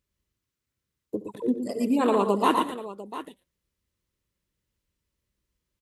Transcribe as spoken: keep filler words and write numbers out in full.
متقلبين على بعض بعض.